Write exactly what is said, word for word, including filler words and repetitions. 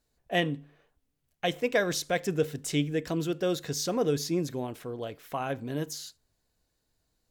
And I think I respected the fatigue that comes with those because some of those scenes go on for like five minutes.